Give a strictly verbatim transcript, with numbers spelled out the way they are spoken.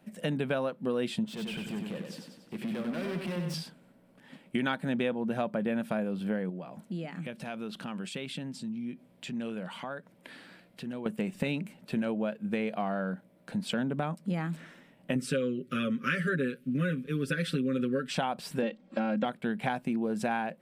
and develop relationships with your kids. If you don't know your kids, you're not going to be able to help identify those very well. Yeah. You have to have those conversations and you to know their heart, to know what they think, to know what they are concerned about. Yeah. And so um, I heard it. One of it was actually one of the workshops that uh, Doctor Kathy was at